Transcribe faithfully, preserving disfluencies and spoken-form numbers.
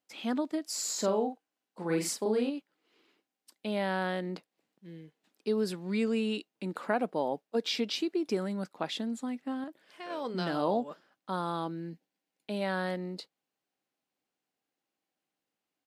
handled it so gracefully, and mm. it was really incredible. But should she be dealing with questions like that? Hell no. No. Um, and